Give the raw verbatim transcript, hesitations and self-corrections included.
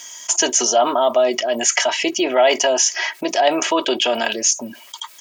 Zusammenarbeit eines Graffiti-Writers mit einem Fotojournalisten.